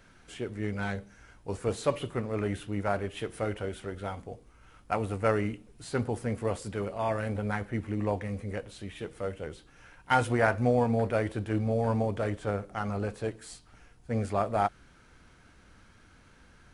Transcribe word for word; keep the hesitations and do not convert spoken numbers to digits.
Ship view now, or for subsequent release, we've added ship photos, for example. That was a very simple thing for us to do at our end, and now people who log in can get to see ship photos. As we add more and more data, do more and more data analytics, things like that,